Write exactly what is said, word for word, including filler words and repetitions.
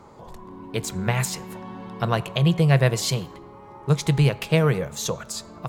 It's massive, unlike anything I've ever seen. Looks to be a carrier of sorts, a